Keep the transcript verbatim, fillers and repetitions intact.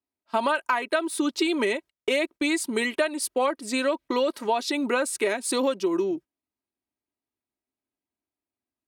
हमर आइटम सूचीमे एक पीस Milton spot zero cloth washing brush केँ सेहो जोड़ू।